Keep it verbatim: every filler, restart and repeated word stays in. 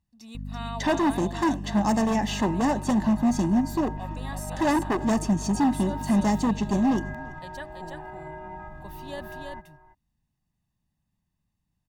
超重肥胖成澳大利亚首要健康风险因素，特朗普邀请习近平参加就职典礼。